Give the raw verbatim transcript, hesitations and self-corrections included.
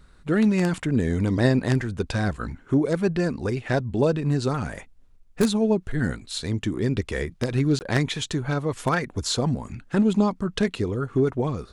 During the afternoon, a man entered the tavern who evidently had blood in his eye. His whole appearance seemed to indicate that he was anxious to have a fight with someone and was not particular who it was.